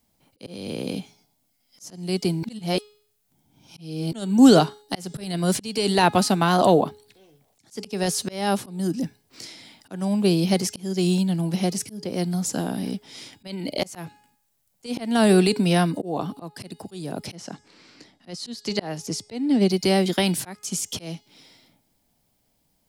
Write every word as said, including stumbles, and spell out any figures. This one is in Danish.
øh, sådan lidt en vil have øh, noget mudder, altså på en eller anden måde, fordi det lapper så meget over. Så det kan være sværere at formidle. Og nogen vil have, det skal hedde det ene, og nogen vil have, det skal hedde det andet. Så, øh, men altså, det handler jo lidt mere om ord og kategorier og kasser. Og jeg synes, det der er det spændende ved det, det er, at vi rent faktisk kan